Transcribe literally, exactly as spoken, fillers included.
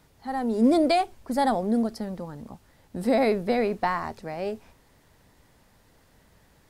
사람이 있는데 그 사람 없는 것처럼 행동하는 거. Very, very bad, right?